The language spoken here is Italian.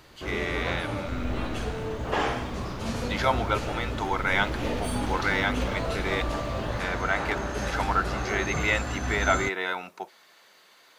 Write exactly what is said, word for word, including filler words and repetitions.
che diciamo che al momento vorrei anche, vorrei anche mettere, eh, vorrei anche diciamo raggiungere dei clienti per avere un po'